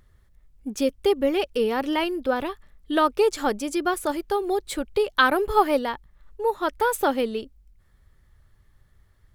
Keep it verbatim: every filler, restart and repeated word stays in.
ଯେତେବେଳେ ଏୟାର୍‌ଲାଇନ୍ ଦ୍ୱାରା ଲଗେଜ୍ ହଜିଯିବା ସହିତ ମୋ ଛୁଟି ଆରମ୍ଭ ହେଲା, ମୁଁ ହତାଶ ହେଲି।